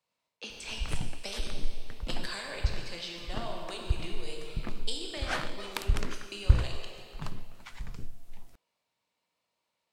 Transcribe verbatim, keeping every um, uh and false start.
It takes faith and courage because you know when you do it, even when you feel like